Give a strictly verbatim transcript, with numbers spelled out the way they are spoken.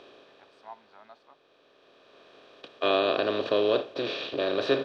انت بتسمعه من زمان اصلا؟ آه انا مفوتش يعني، ما